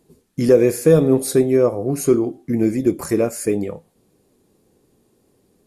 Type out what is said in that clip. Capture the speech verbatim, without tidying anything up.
Il avait fait à monseigneur Rousselot une vie de prélat feignant.